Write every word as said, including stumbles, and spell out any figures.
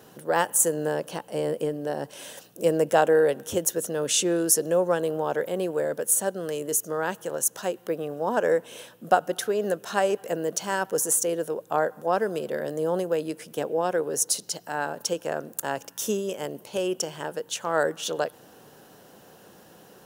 rats in the in the in the gutter and kids with no shoes and no running water anywhere, but suddenly this miraculous pipe bringing water, but between the pipe and the tap was a state-of-the-art water meter, and the only way you could get water was to uh, take a, a key and pay to have it charged.